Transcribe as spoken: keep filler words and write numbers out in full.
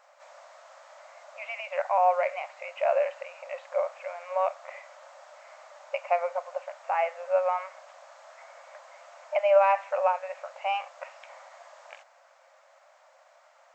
Usually these are all right next to each other, so you can just go through and look. They have a couple different sizes of them. And they last for a lot of different tanks.